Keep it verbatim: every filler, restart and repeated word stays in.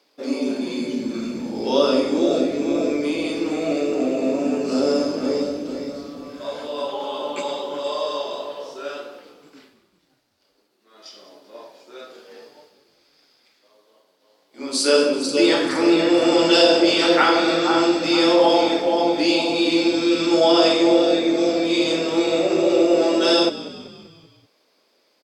يسبحون بحمد ربهم ويؤمنون